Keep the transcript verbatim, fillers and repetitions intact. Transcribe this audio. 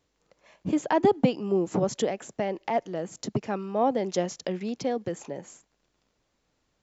His other big move was to expand Atlas to become more than just a retail business.